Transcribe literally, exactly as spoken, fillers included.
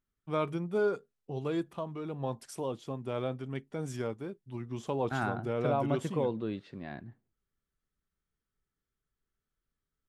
verdiğinde olayı tam böyle mantıksal açıdan değerlendirmekten ziyade duygusal açıdan Ha, değerlendiriyorsun travmatik ya. olduğu için yani.